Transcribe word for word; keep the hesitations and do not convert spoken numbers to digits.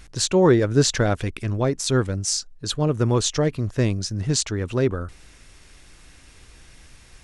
The story of this traffic in white servants is one of the most striking things in the history of labor.